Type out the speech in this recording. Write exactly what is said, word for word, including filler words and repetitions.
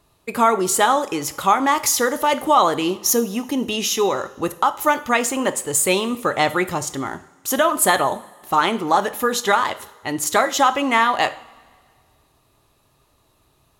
Every car we sell is CarMax certified quality, so you can be sure, with upfront pricing that's the same for every customer. So don't settle. Find love at first drive and start shopping now at